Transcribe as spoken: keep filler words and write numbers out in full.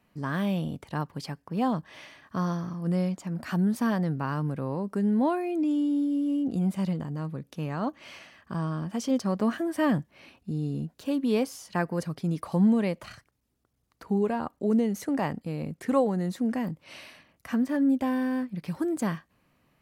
lie 들어보셨고요. 아, 오늘 참 감사하는 마음으로 good morning 인사를 나눠볼게요. 아, 사실 저도 항상 이 케이비에스라고 적힌 이 건물에 딱 돌아오는 순간, 예, 들어오는 순간 감사합니다. 이렇게 혼자